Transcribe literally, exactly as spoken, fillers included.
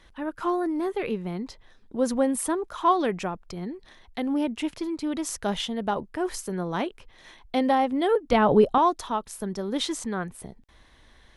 I recall another event was when some caller dropped in and we had drifted into a discussion about ghosts and the like, and I have no doubt we all talked some delicious nonsense.